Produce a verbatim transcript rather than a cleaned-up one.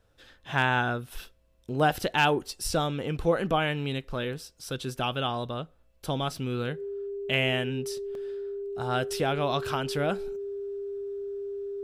have left out some important Bayern Munich players, such as David Alaba, Thomas Müller, and uh, Thiago Alcantara.